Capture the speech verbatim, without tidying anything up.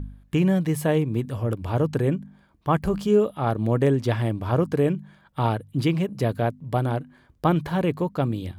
ᱴᱤᱱᱟ ᱫᱮᱥᱟᱭ ᱢᱤᱫᱦᱚᱲ ᱵᱷᱟᱨᱚᱛ ᱨᱮᱱ ᱯᱟᱴᱷᱚᱠᱤᱭᱟᱹ ᱟᱨ ᱢᱚᱰᱮᱞ ᱡᱟᱦᱟᱸᱭ ᱵᱷᱟᱨᱚᱛ ᱨᱮᱱ ᱟᱨ ᱡᱮᱜᱮᱫ ᱡᱟᱠᱟᱛ ᱵᱟᱱᱟᱨ ᱯᱟᱱᱛᱷᱟ ᱨᱮᱠᱚ ᱠᱟᱹᱢᱤᱭᱟ ᱾